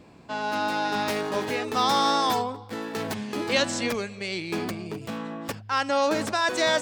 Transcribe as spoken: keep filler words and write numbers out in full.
Pokemon, it's you and me. I know it's my destiny.